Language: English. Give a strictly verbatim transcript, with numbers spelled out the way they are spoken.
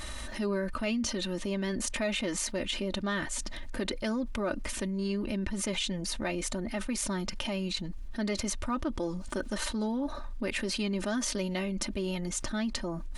who were acquainted with the immense treasures which he had amassed, could ill brook the new impositions raised on every slight occasion, and it is probable that the flaw, which was universally known to be in his title,